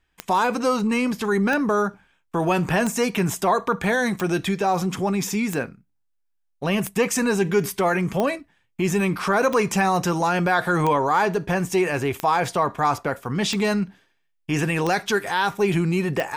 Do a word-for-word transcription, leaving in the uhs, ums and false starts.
Five of those names to remember for when Penn State can start preparing for the two thousand twenty season. Lance Dixon is a good starting point. He's an incredibly talented linebacker who arrived at Penn State as a five-star prospect from Michigan. He's an electric athlete who needed to